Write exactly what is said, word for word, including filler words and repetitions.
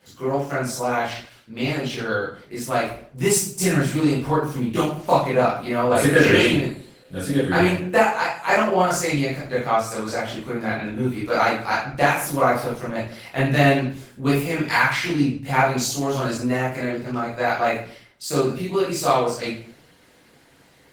his girlfriend slash manager is like, this dinner is really important for me, don't fuck it up, you know, like. That's a good That's a good I mean, that I, I don't want to say Nia DaCosta was actually putting that in the movie, but I, I that's what I took from it. And then with him actually having sores on his neck and everything like that, like, so the people that he saw was a